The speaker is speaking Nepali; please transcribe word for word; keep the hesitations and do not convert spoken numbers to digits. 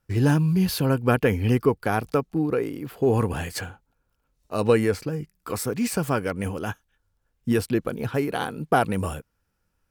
बिलाम्य सडकबाट हिँडेको कार त पुरै फोहोर भएछ। अब यसलाई कसरी सफा गर्ने होला? यसले पनि हैरान पार्ने भयो।